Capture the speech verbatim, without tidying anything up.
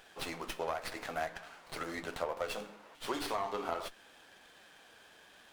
which will actually connect through the television. So East London has